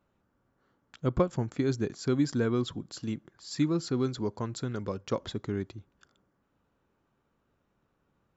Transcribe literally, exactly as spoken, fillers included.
Apart from fears that service levels would slip, civil servants were concerned about job security.